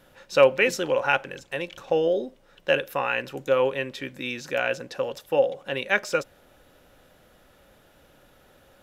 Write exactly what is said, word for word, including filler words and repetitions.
So basically what will happen is any coal that it finds will go into these guys until it's full. Any excess